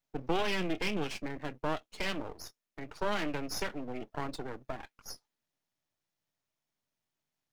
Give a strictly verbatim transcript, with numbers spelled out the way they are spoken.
The boy and the Englishman had bought camels, and climbed uncertainly onto their backs.